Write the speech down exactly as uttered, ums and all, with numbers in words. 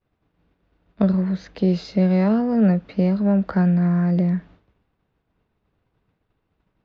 русские сериалы на первом канале